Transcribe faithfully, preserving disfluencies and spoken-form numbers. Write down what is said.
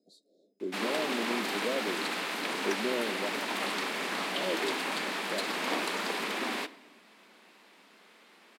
ignoring the needs of others, ignoring what others.